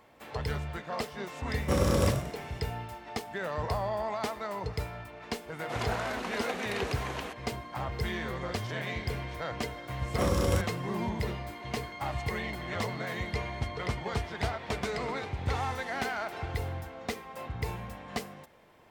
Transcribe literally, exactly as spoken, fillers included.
Just because you're sweet, girl, all I know is every time you're here, I feel a change, something moving. I scream your name. Look what you got to do it, darling. I